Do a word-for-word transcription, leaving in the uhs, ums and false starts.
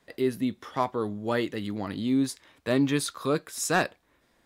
is the proper white that you want to use, then just click set.